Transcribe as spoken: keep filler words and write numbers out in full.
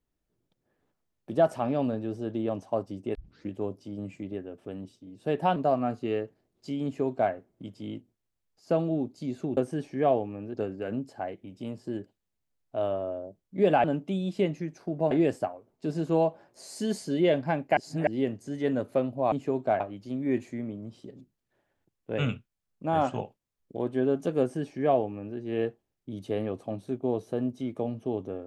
比较常用的就是利用超级电去做基因序列的分析，所以看到那些基因修改以及生物技术，而是需要我们的人才已经是呃越来能第一线去触碰越少了，就是说湿实验和干实验之间的分化修改已经越趋明显。对，嗯、那我觉得这个是需要我们这些以前有从事过生技工作的